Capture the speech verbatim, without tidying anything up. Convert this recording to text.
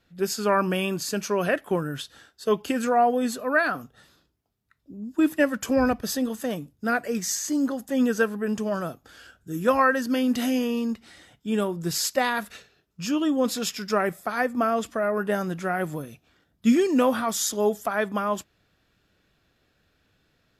This is our main central headquarters, so kids are always around. We've never torn up a single thing. Not a single thing has ever been torn up. The yard is maintained. You know, the staff. Julie wants us to drive five miles per hour down the driveway. Do you know how slow five miles